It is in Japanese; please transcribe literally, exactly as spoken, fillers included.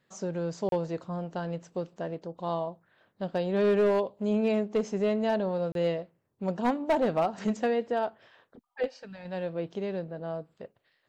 する掃除簡単に作ったりとか、なんかいろいろ人間って自然にあるもので、まあ、頑張れば、めちゃめちゃプロフェッショナルになれば生きれるんだなって